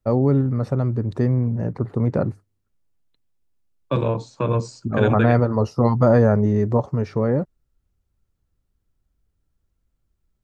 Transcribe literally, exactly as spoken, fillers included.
اول مثلا بمتين تلتمية الف. خلاص خلاص، لو الكلام ده هنعمل جميل. مشروع بقى يعني ضخم شوية.